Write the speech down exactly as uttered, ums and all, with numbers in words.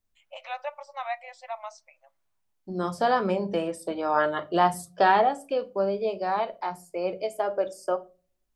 Y que la otra persona vea que yo soy la más fina. No solamente eso, Joana, las caras que puede llegar a ser esa persona